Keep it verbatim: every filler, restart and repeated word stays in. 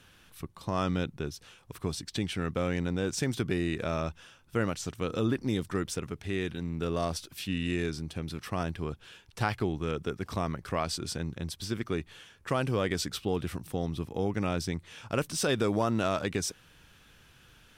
for climate. There's, of course, Extinction Rebellion, and there seems to be uh, very much sort of a, a litany of groups that have appeared in the last few years in terms of trying to uh, tackle the, the, the climate crisis and, and specifically trying to, I guess, explore different forms of organising. I'd have to say, though, one, uh, I guess,